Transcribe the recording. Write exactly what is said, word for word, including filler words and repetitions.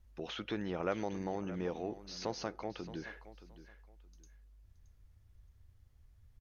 Pour soutenir l'amendement numéro cent cinquante-deux.